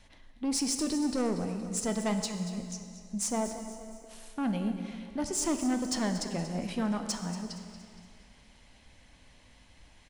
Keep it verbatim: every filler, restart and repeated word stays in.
Lucy stood in the doorway instead of entering it, and said, "Fanny, let us take another turn together if you're not tired."